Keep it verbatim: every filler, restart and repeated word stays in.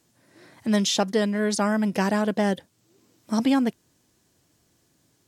and then shoved it under his arm and got out of bed. I'll be on the